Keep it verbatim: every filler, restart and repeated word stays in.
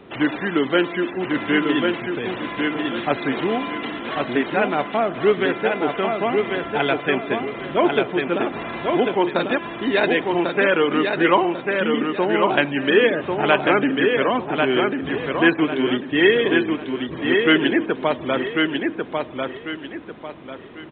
Depuis le vingt-huit août deux mille, à ce jour, l'État n'a pas reversé aucun franc à la C N C S. Donc c'est pour cela, vous constatez qu'il y a des concerts récurrents qui sont animés à la grande différence des autorités, des autorités. Le Premier ministre passe là, le Premier ministre passe là, le Premier ministre passe là.